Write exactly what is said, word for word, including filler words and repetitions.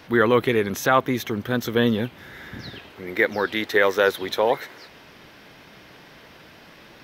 We are located in southeastern Pennsylvania. We can get more details as we talk.